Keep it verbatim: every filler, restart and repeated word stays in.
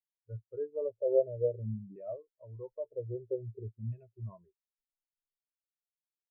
Després de la Segona Guerra Mundial, Europa presenta un creixement econòmic.